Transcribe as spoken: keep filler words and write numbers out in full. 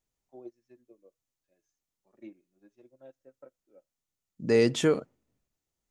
veces el dolor. O sea, es horrible. No sé si alguna vez te has fracturado. De hecho,